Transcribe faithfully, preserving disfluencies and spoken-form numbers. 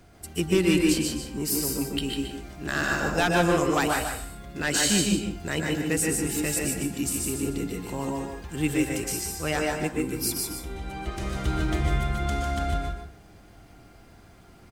Eberechi Nisonwike na Oga Governor wife. Na she na the person first did this thing they call Rivetex. Oh yeah, make we do.